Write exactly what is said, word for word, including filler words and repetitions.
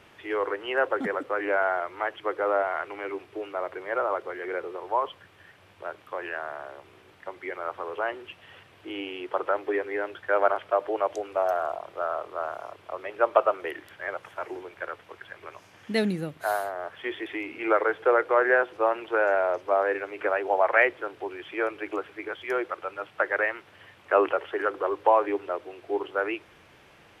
sí, o renyida, perquè la colla Maig va quedar només un punt de la primera, de la colla Gretes del Bosc, la colla campiona de fa dos anys, i per tant podríem dir doncs, que van estar a punt a punt de, de, de, de almenys empatar amb ells, eh, de passar-lo encara, perquè sembla, no? Déu-n'hi-do. Uh, sí, sí, sí, i la resta de colles doncs, uh, va haver-hi una mica d'aigua barreig en posicions i classificació, i per tant destacarem que el tercer lloc del pòdium del concurs de Vic